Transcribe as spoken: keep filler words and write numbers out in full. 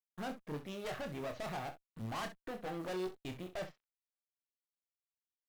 तृतीयः दिवसः माट्टु पोङ्गल् इति अस्ति।